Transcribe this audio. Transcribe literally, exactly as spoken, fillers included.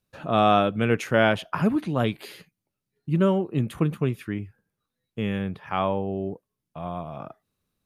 Uh, Men Are Trash. I would like, you know, in twenty twenty-three and how uh,